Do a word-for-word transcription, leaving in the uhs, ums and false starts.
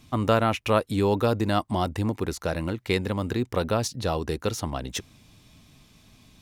അന്താരാഷ്ട്ര യോഗാ ദിന മാധ്യമ പുരസ്കാരങ്ങൾ കേന്ദ്രമന്ത്രി പ്രകാശ് ജാവ്ദേക്കർ സമ്മാനിച്ചു.